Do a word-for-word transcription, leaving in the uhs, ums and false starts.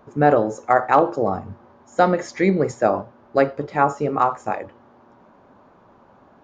metals are alkaline, some extremely so, like potassium oxide.